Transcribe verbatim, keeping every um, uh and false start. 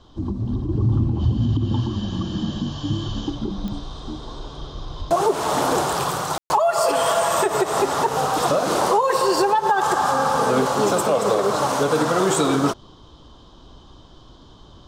Ничего страшного. Это непривычно.